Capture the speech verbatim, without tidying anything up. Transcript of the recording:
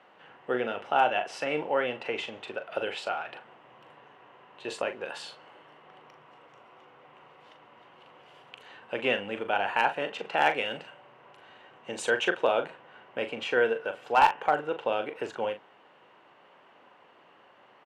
we're going to apply that same orientation to the other side, just like this. Again, leave about a half inch of tag end, insert your plug, making sure that the flat part of the plug is going